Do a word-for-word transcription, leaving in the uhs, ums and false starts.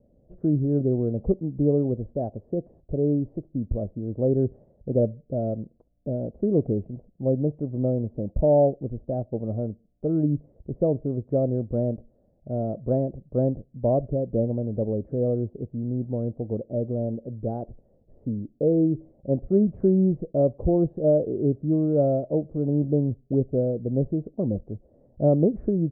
History here, they were an equipment dealer with a staff of six. Today, sixty plus years later, they got um, uh, three locations, Lloydminster, Vermilion, and Saint Paul, with a staff of over one hundred thirty. They sell and service John Deere, Brandt, uh, Brandt, Brent, Bobcat, Dangelman, and double A trailers. If you need more info, go to agland dot c a. And Three Trees, of course, uh, if you're uh, out for an evening with uh, the missus or mister, uh, make sure you